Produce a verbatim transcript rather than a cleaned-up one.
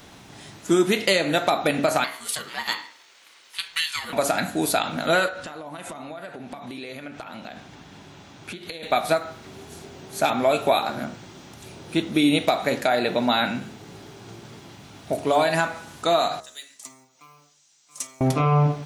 คือพิษเอมเนี่ยปรับเป็นประสานประสานคู่สามนะแล้วจะลองให้ฟังว่าถ้าผมปรับดีเลย์ให้มันต่างกันพิษเอปรับสักสามร้อยกว่านะครับพิษบีนี่ปรับไกลๆเลยประมาณหกร้อยนะครับก็จะเป็น